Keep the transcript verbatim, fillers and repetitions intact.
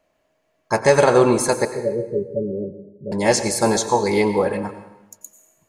Katedradun izateko babesa izan nuen, baina ez gizonezko gehiengoarena.